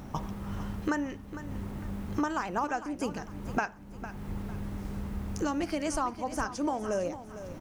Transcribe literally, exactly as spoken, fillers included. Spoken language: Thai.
มันมันมันหลายรอบแล้วจริงๆอะแบบเราไม่เคยได้ซ้อมครบสามชั่วโมงเลยอะ